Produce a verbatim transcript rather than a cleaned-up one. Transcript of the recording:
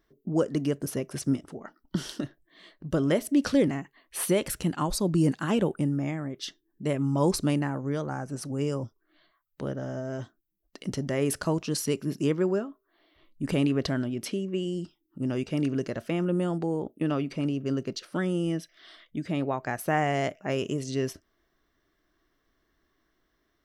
what the gift of sex is meant for. But let's be clear now, sex can also be an idol in marriage that most may not realize as well. But uh, in today's culture, sex is everywhere. You can't even turn on your T V. You know, you can't even look at a family member. You know, you can't even look at your friends. You can't walk outside. Like, it's just,